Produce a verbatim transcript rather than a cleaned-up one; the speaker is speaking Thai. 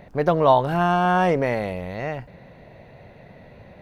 ไม่ต้องร้องไห้แหม